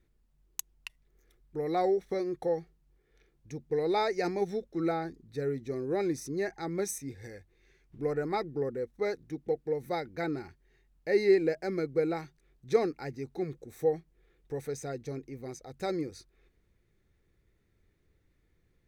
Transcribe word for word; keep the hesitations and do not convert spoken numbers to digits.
Kplɔlawo ƒe ŋkɔ. Dukplɔla yamevukula Jerry John Rawlings nye ame si he gblɔɖemagblɔɖe ƒe dukpɔkplɔ va Ghana eye le emegbe la, John Agyekum Kufuor, Professor John Evans Atamius,